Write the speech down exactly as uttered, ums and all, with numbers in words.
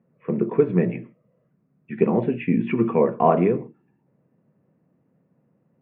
From the quiz menu, you can also choose to record audio,